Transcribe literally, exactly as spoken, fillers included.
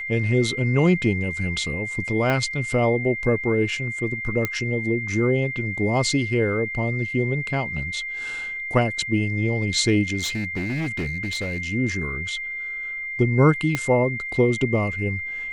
and his anointing of himself with the last infallible preparation for the production of luxuriant and glossy hair upon the human countenance, quacks being the only sages he believed in besides usurers, the murky fog closed about him,